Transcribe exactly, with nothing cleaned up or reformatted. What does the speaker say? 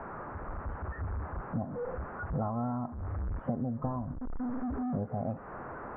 เนี่ยเราก็เซตมุมกล้องโดยใช้